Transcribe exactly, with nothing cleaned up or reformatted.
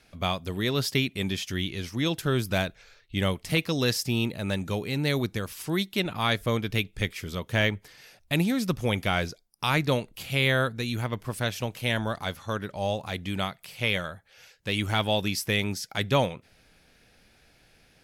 about the real estate industry is realtors that, you know, take a listing and then go in there with their freaking iPhone to take pictures, okay? And here's the point, guys. I don't care that you have a professional camera. I've heard it all. I do not care that you have all these things. I don't.